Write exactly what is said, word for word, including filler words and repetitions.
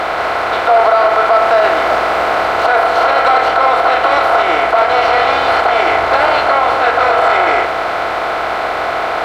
I dobra obywateli, przestrzegać konstytucji, panie Zieliński, tej konstytucji.